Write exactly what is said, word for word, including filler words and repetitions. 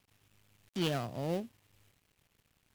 九